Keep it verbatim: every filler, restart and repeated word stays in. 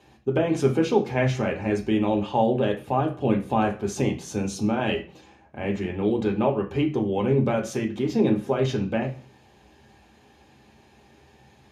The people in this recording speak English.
The bank's official cash rate has been on hold at five point five percent since May. Adrian Orr did not repeat the warning but said getting inflation back